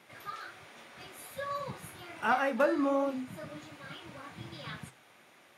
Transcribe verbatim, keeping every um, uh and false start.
Mom, I'm so scared. Ah, ay, Balmond. So would you mind walking me out?